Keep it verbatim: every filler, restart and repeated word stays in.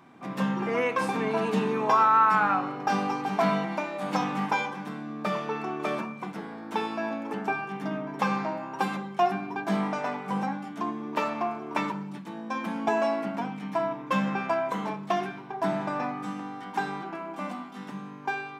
Takes me wild.